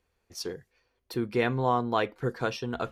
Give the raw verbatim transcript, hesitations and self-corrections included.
to gamelan-like percussion